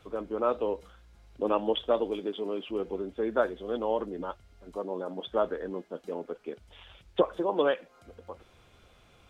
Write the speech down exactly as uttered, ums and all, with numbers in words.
questo campionato non ha mostrato quelle che sono le sue potenzialità, che sono enormi, ma ancora non le ha mostrate e non sappiamo perché. Cioè, secondo me